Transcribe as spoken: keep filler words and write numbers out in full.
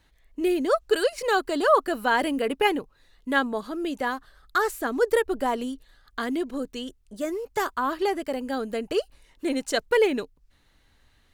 నేను క్రూయిజ్ నౌకలో ఒక వారం గడిపాను, నా మొహం మీద ఆ సముద్రపు గాలి, అనుభూతి ఎంత ఆహ్లాదకరంగా ఉందంటే నేను చెప్పలేను.